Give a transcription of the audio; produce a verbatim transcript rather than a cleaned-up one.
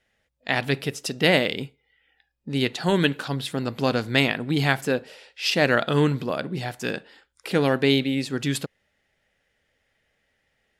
advocates today, the atonement comes from the blood of man. We have to shed our own blood. We have to kill our babies, reduce the